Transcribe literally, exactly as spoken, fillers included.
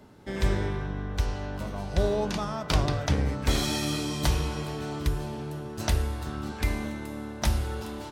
Gonna hold my body.